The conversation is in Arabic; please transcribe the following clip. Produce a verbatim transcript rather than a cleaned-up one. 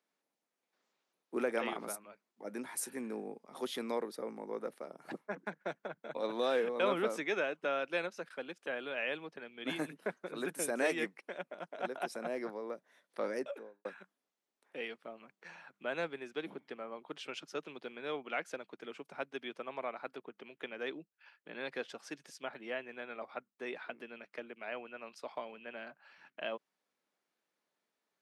اولى جامعه ايوه مثلا. فاهمك. وبعدين حسيت انه هخش النار بسبب الموضوع ده ف والله لا والله مش بس كده، انت هتلاقي نفسك خلفت عيال عيال متنمرين فخلفت سناجب زيك. خلفت سناجب والله فبعدت والله. ايوه فاهمك. ما انا بالنسبه لي كنت ما, ما كنتش من الشخصيات المتنمره، وبالعكس انا كنت لو شفت حد بيتنمر على حد كنت ممكن اضايقه، لان انا كانت شخصيتي تسمح لي يعني ان انا لو حد ضايق حد ان انا اتكلم معاه وان انا انصحه او ان انا